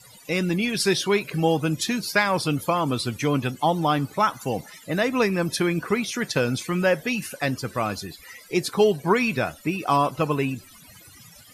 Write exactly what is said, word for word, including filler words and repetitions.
In the news this week, more than two thousand farmers have joined an online platform, enabling them to increase returns from their beef enterprises. It's called Breeder, B R E E